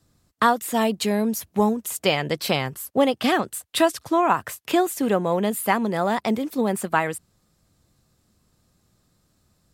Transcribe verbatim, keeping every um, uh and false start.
Outside germs won't stand a chance. When it counts, trust Clorox. Kill Pseudomonas, Salmonella, and influenza virus.